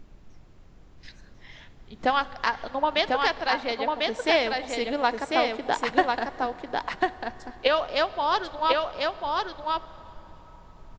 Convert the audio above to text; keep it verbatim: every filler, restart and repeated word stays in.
Então, a, a, no momento então, que a tragédia a, aconteceu, eu consigo ir lá catar o que dá. Consigo ir lá catar o que dá. Eu, eu moro numa... Eu, eu moro numa